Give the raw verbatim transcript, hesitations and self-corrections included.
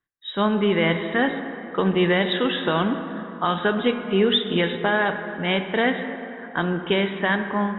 Són diverses com diversos són els objectius i els paràmetres amb què s'han configurat.